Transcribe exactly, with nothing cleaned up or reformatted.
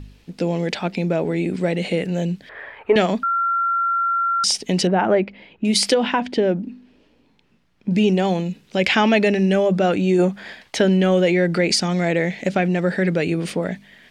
the one we were talking about where you write a hit and then, you know, into that, like, you still have to be known. Like, how am I going to know about you to know that you're a great songwriter if I've never heard about you before?